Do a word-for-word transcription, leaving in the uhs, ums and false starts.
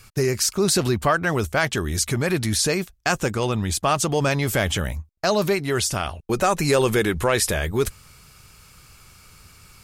They exclusively partner with factories committed to safe, ethical, and responsible manufacturing. Elevate your style without the elevated price tag with